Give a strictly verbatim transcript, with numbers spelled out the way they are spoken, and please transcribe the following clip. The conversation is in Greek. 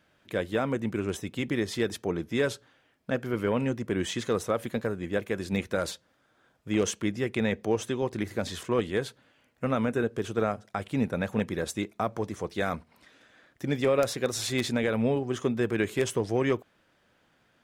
Καγιά με την πυροσβεστική υπηρεσία της πολιτείας να επιβεβαιώνει ότι οι περιουσίες καταστράφηκαν κατά τη διάρκεια της νύχτας. Δύο σπίτια και ένα υπόστηγο τυλίχθηκαν στις φλόγες, ενώ ένα μέτρα περισσότερα ακίνητα να έχουν επηρεαστεί από τη φωτιά. Την ίδια ώρα, σε κατάσταση συναγερμού βρίσκονται περιοχές στο βόρειο